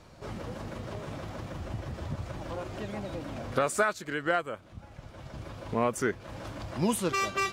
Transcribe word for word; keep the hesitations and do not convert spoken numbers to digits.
Красавчик, ребята. Молодцы. Мусорка.